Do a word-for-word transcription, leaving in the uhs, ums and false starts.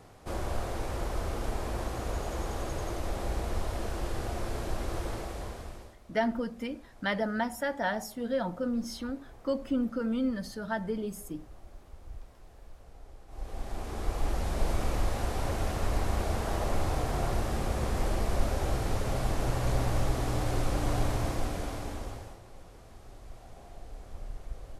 D'un côté, Madame Massat a assuré en commission qu'aucune commune ne sera délaissée.